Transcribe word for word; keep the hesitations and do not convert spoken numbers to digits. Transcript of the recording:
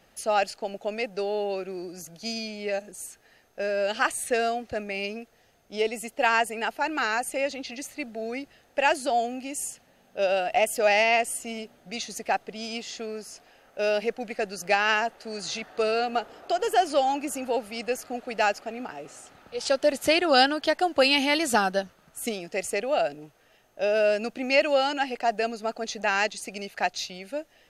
Acessórios como comedouros, guias, uh, ração também. E eles trazem na farmácia e a gente distribui para as O N Gs, uh, S O S, Bichos e Caprichos, uh, República dos Gatos, Gipama, todas as O N Gs envolvidas com cuidados com animais. Este é o terceiro ano que a campanha é realizada. Sim, o terceiro ano. Uh, no primeiro ano arrecadamos uma quantidade significativa